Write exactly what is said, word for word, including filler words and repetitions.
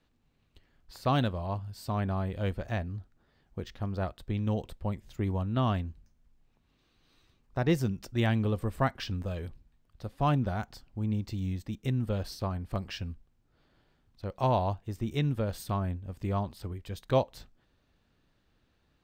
Sine of r is sine I over n, which comes out to be zero point three one nine. That isn't the angle of refraction though. To find that, we need to use the inverse sine function. So r is the inverse sine of the answer we've just got.